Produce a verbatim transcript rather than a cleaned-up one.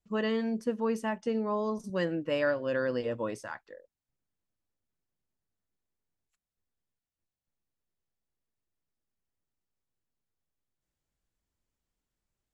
put into voice acting roles when they are literally a voice actor.